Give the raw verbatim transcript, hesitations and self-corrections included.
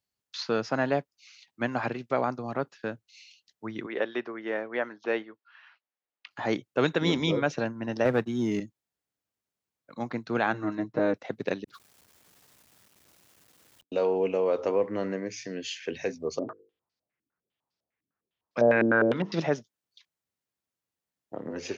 ص صانع لعب، بما إنه حرّيف بقى وعنده مهارات ف وي ويقلّده وي ويعمل زيّه، حقيقي. طَب أنت مين مين بالضبط. مثلًا من اللعيبة دي ممكن تقول عنّه إن أنت تحب تقلّده؟ لو لو اعتبرنا إن ميسي مش في الحسبة صح؟ آآ ميسي في الحسبة. آه، ميسي